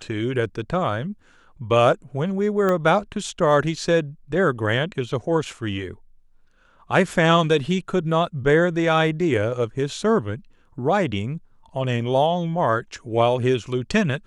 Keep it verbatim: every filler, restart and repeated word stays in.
attitude at the time, but when we were about to start, he said, "There, Grant, is a horse for you." I found that he could not bear the idea of his servant riding on a long march while his lieutenant